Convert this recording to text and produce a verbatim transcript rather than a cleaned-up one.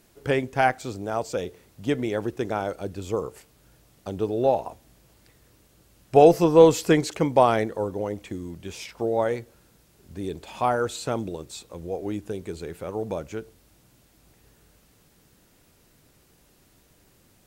paying taxes and now say, give me everything I, I deserve under the law. Both of those things combined are going to destroy the entire semblance of what we think is a federal budget.